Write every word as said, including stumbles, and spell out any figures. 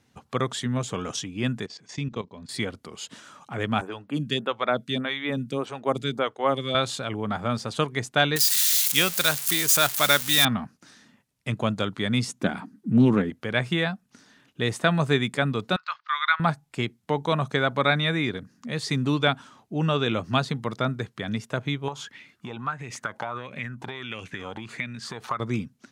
Los próximos son los siguientes cinco conciertos, además de un quinteto para piano y vientos, un cuarteto a cuerdas, algunas danzas orquestales y otras piezas para piano. En cuanto al pianista Murray Peragia, le estamos dedicando tantos programas que poco nos queda por añadir. Es sin duda uno de los más importantes pianistas vivos y el más destacado entre los de origen sefardí.